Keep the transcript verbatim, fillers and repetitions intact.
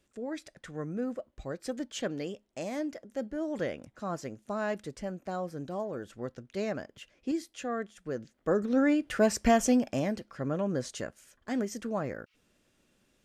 forced to remove parts of the chimney and the building, causing five to ten thousand dollars worth of damage. He's charged with burglary, trespassing, and criminal mischief. I'm Lisa Dwyer.